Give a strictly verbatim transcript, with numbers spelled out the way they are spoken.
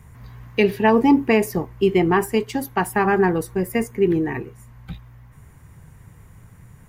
El fraude en peso y demás hechos pasaban a los jueces criminales.